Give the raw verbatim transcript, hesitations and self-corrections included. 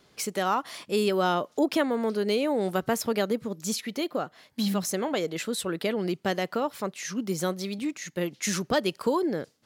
et cetera. Et à aucun moment donné, on va pas se regarder pour discuter, quoi. Puis mmh. forcément, bah, y a des choses sur lesquelles on n'est pas d'accord. Enfin, tu joues des individus, tu, tu joues pas des cônes.